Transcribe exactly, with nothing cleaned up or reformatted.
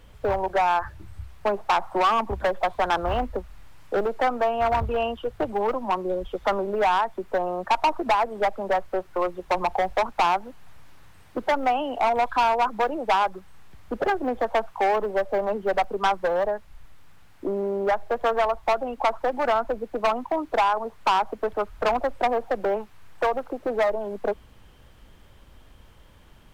ser um lugar com espaço amplo para estacionamento, ele também é um ambiente seguro, um ambiente familiar, que tem capacidade de atender as pessoas de forma confortável. E também é um local arborizado, que transmite essas cores, essa energia da primavera. E as pessoas elas podem ir com a segurança de que vão encontrar um espaço e pessoas prontas para receber todos que quiserem ir para